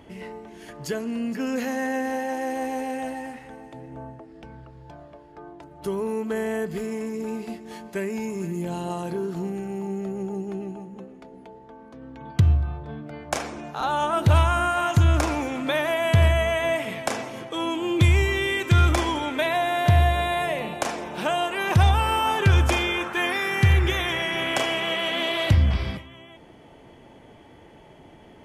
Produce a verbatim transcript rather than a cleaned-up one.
जंग है तो मैं भी तैयार हूँ, आगाज हूँ मैं, उम्मीद हूँ मैं, हर हार जीतेंगे।